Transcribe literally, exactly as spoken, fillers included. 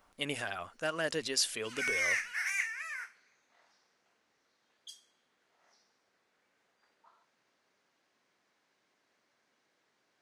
Anyhow, that letter just filled the bill.